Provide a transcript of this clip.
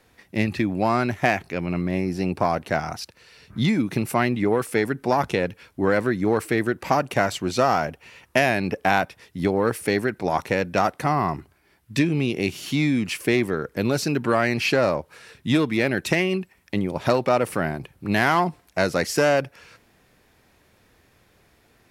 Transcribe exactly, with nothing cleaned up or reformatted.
into one heck of an amazing podcast. You can find your favorite blockhead wherever your favorite podcasts reside and at your favorite blockhead dot com. Do me a huge favor and listen to Brian's show. You'll be entertained and you'll help out a friend. Now, as I said,